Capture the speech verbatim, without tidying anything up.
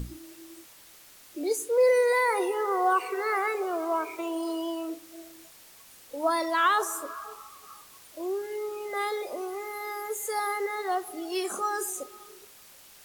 بسم الله الرحمن الرحيم والعصر إن الإنسان لفي خسر